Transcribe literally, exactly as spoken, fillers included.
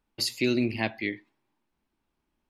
was feeling happier.